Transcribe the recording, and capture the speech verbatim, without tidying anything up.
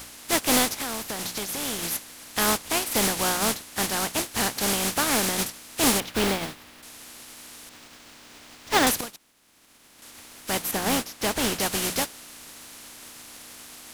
looking at health and disease, our place in the world, and our impact on the environment in which we live. Tell us what website w w w